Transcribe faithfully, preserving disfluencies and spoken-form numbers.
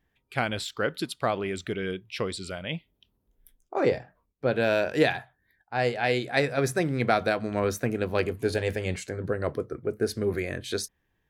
kind of script, it's probably as good a choice as any. Oh yeah, but uh, yeah, I, I I was thinking about that when I was thinking of like if there's anything interesting to bring up with the, with this movie, and it's just